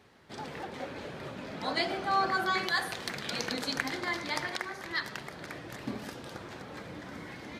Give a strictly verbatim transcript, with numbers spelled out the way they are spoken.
おめでとうございます。無事、樽が開かれました。